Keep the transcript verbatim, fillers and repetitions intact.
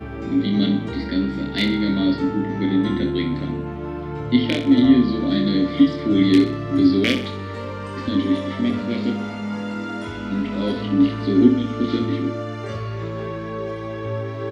wie man das Ganze einigermaßen gut über den Winter bringen kann. Ich habe mir hier so eine Fließfolie besorgt, ist natürlich Geschmackssache und auch nicht so hundertprozentig